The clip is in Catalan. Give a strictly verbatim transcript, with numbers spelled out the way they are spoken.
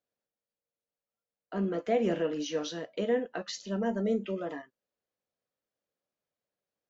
En matèria religiosa eren extremadament tolerant.